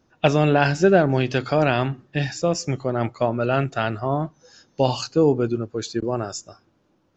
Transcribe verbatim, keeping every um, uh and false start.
از آن لحظه در محیط کارم احساس می‌کنم کاملاً تنها، باخته و بدون پشتیبان هستم.